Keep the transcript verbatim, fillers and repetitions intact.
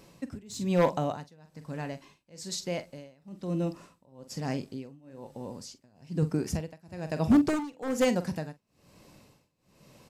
苦しみを味わってこられ、そして本当の辛い思いをひどくされた方々が本当に大勢の方々